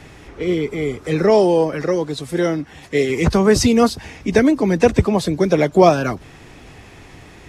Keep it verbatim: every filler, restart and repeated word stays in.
Eh, eh, el robo, el robo que sufrieron eh, estos vecinos, y también comentarte cómo se encuentra la cuadra.